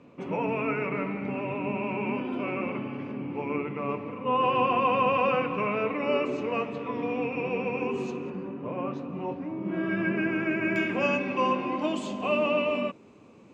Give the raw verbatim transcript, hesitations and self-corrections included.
Teure Mutter, Wolga breite Russlands Fluss, hast noch nie an Dontos Haus